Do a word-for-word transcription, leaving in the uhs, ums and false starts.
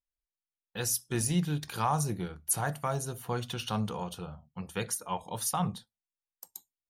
Es besiedelt grasige, zeitweise feuchte Standorte und wächst auch auf Sand.